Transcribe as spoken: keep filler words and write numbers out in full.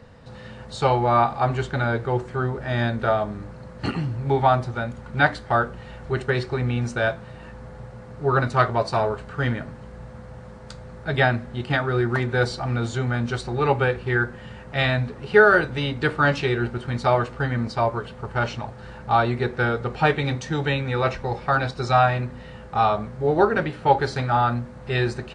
So uh, I'm just going to go through and um, move on to the next part, which basically means that we're going to talk about SOLIDWORKS Premium. Again, you can't really read this. I'm going to zoom in just a little bit here. And here are the differentiators between SOLIDWORKS Premium and SOLIDWORKS Professional. Uh, you get the, the piping and tubing, the electrical harness design. Um, what we're going to be focusing on is the